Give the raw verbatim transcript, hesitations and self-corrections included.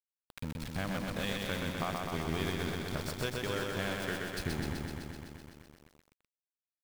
contamination possibly leading to testicular cancer two.